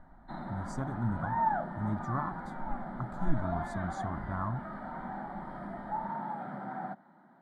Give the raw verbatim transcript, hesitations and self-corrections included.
And they set it in the middle, and they dropped a cable of some sort down.